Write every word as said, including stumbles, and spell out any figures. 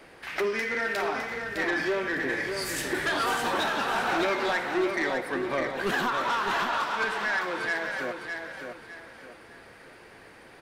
Believe it or not, in his younger days, looked like Rufio from Hook. This man was handsome.